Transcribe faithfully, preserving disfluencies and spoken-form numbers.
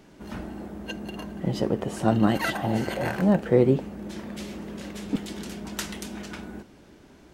Finish it with the sunlight shining through. Isn't that pretty?